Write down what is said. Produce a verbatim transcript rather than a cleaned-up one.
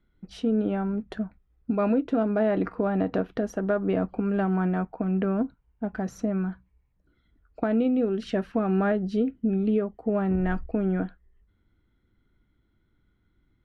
chini ya mto. Mbwa mwitu ambaye alikuwa anatafuta sababu ya kumla mwana-kondoo akasema, "Kwa nini ulichafua maji niliyokuwa ninakunywa?"